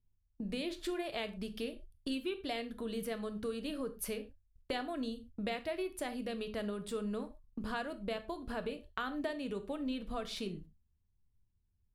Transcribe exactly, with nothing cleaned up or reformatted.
দেশ জুড়ে একদিকে ইভি প্ল্যান্টগুলি যেমন তৈরি হচ্ছে, তেমনি ব্যাটারির চাহিদা মেটানোর জন্য ভারত ব্যাপকভাবে আমদানির ওপর নির্ভরশীল।